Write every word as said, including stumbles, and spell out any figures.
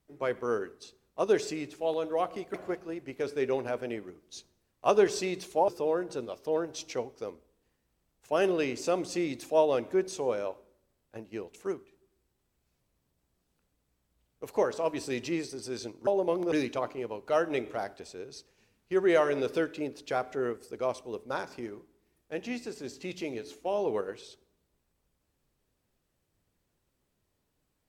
by birds. Other seeds fall on rocky quickly because they don't have any roots. Other seeds fall on thorns, and the thorns choke them. Finally, some seeds fall on good soil and yield fruit. Of course, obviously, Jesus isn't all among them really talking about gardening practices. Here we are in the thirteenth chapter of the Gospel of Matthew, and Jesus is teaching his followers